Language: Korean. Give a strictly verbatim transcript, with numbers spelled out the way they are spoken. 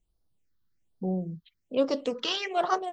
오. 이렇게 또 게임을 하면